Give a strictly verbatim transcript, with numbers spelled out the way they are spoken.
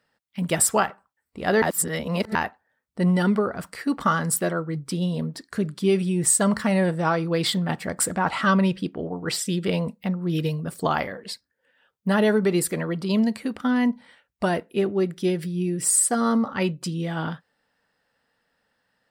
And guess what? The other thing is that the number of coupons that are redeemed could give you some kind of evaluation metrics about how many people were receiving and reading the flyers. Not everybody's going to redeem the coupon, but it would give you some idea